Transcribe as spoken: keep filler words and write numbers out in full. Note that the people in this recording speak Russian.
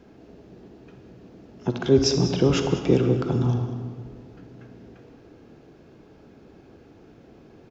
открыть смотрешку первый канал